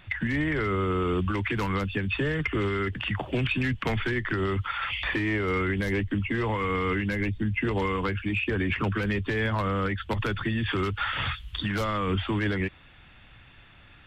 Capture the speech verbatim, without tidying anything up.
Euh, bloqué dans le vingtième siècle, euh, qui continue de penser que c'est euh, une agriculture, euh, une agriculture euh, réfléchie à l'échelon planétaire, euh, exportatrice, euh, qui va euh, sauver l'agriculture.